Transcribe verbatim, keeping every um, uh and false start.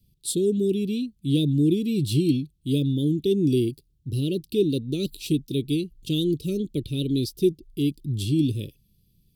त्सो मोरिरी या मोरिरी झील या माउंटेन लेक भारत के लद्दाख क्षेत्र के चांगथांग पठार में स्थित एक झील है।